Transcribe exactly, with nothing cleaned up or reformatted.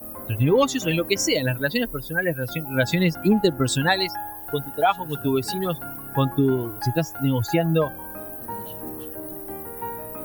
los negocios o en lo que sea, las relaciones personales, relaciones interpersonales, con tu trabajo, con tus vecinos, con tu, si estás negociando